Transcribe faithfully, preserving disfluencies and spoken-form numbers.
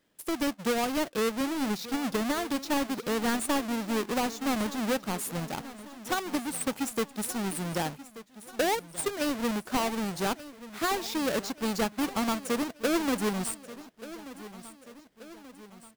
de doğaya, evrene ilişkin genel geçer bir evrensel bilgiye ulaşma amacı yok aslında. Tam da bu sofist etkisi yüzünden. O tüm evreni kavrayacak, her şeyi açıklayacak bir anahtarın olmadığını